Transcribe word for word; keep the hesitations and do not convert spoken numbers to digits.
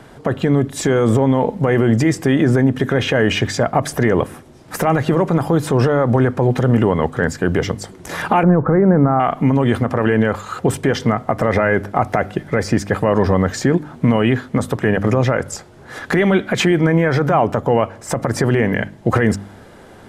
покинуть зону боевых действий из-за непрекращающихся обстрелов. В странах Европы находится уже более полутора миллиона украинских беженцев. Армия Украины на многих направлениях успешно отражает атаки российских вооруженных сил, но их наступление продолжается. Кремль, очевидно, не ожидал такого сопротивления украинцев.